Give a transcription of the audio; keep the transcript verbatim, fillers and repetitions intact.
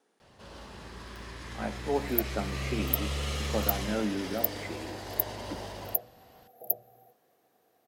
I brought you some cheese because I know you love cheese.